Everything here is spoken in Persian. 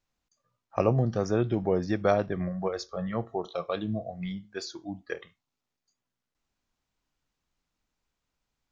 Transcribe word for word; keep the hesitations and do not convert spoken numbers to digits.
حالا منتظر دو بازی بعدمون با اسپانیا و پرتغالیم و امید به صعود داریم.